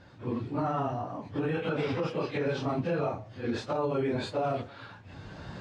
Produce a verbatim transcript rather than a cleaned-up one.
un proyecto de presupuesto que desmantela el estado de bienestar